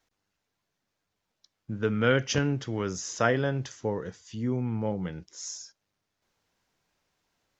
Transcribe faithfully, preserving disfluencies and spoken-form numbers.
The merchant was silent for a few moments.